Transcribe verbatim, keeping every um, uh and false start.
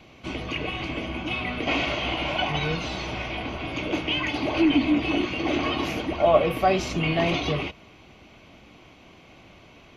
Oh, if I snipe him.